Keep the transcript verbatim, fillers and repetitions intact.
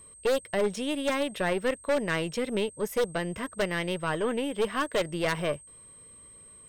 एक अल्जीरियाई ड्राइवर को नाइजर में उसे बंधक बनाने वालों ने रिहा कर दिया है।